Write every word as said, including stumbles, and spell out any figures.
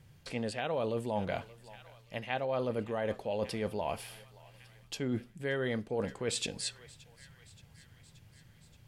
Is how do I live longer? And how do I live a greater quality of life? Two very important questions.